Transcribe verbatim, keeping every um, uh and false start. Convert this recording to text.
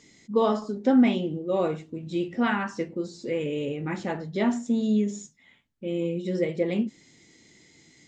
Gosto também, lógico, de clássicos, eh, Machado de Assis, eh, José de Alencar.